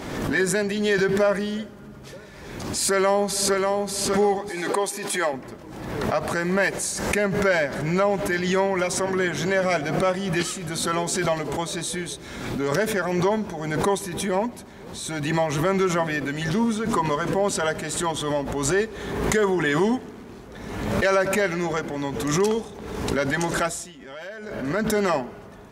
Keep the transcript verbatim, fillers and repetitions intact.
Les indignés de Paris se lancent, se lancent pour une constituante. Après Metz, Quimper, Nantes et Lyon, l'Assemblée générale de Paris décide de se lancer dans le processus de référendum pour une constituante ce dimanche vingt-deux janvier deux mille douze comme réponse à la question souvent posée « Que voulez-vous ?» et à laquelle nous répondons toujours « La démocratie réelle maintenant ».